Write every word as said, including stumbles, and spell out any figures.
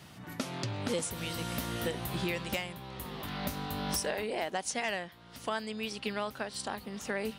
There's the music that you hear in the game. So yeah, that's how to find the music in Roller Coaster Tycoon three.